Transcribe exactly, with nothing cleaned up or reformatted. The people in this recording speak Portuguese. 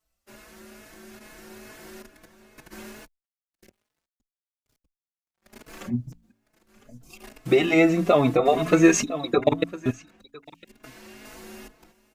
Beleza, então. Então vamos fazer assim. Então vamos fazer assim.